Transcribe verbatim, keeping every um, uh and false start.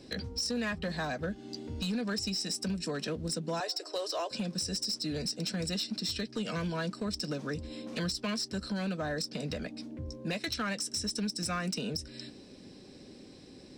Soon after, however, the University System of Georgia was obliged to close all campuses to students and transition to strictly online course delivery in response to the coronavirus pandemic. Mechatronics systems design teams